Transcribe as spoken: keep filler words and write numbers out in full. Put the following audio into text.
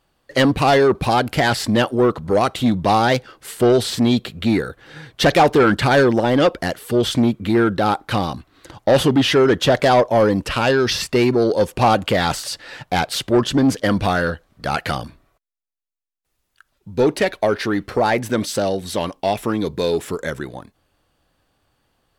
Empire Podcast Network, brought to you by Full Sneak Gear. Check out their entire lineup at full sneak gear dot com. Also be sure to check out our entire stable of podcasts at sportsmans empire dot com. Bowtech Archery prides themselves on offering a bow for everyone.